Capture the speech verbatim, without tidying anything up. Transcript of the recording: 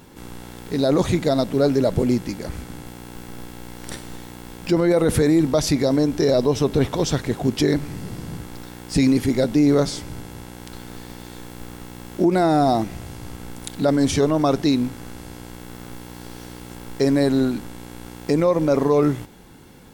en la lógica natural de la política. Yo me voy a referir básicamente a dos o tres cosas que escuché, significativas. Una la mencionó Martín, en el enorme rol